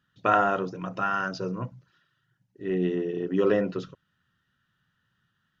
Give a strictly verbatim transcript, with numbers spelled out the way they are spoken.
disparos, de matanzas, ¿no? Eh, violentos.